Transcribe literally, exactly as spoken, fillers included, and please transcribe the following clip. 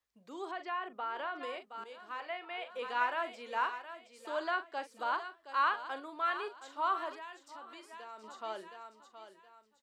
दू हजार बारह में मेघालय में ग्यारह जिला, सोलह कस्बा आ अनुमानित छह हजार छब्बीस गाम छल।